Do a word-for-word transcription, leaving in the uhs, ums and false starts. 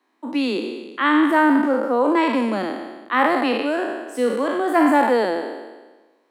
बबी, आं जाहोनफोरखौ नायदोंमोन आरो बेफोर जोबोद मोजां जादों।